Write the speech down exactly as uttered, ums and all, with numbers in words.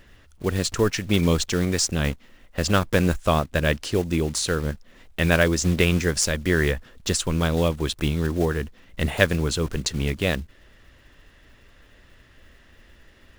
What has tortured me most during this night has not been the thought that I'd killed the old servant, and that I was in danger of Siberia just when my love was being rewarded and heaven was open to me again.